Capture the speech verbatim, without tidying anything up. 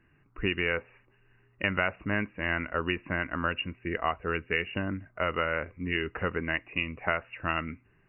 previous investments and a recent emergency authorization of a new COVID nineteen test from